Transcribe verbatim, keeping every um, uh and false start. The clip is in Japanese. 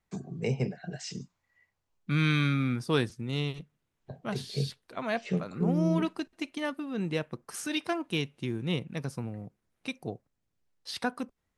そうね、変な話。うーん、そうですね。まあ、だって結しかもやっぱ能局、力的な部分でやっぱ薬関係っていうね、なんかその結構資格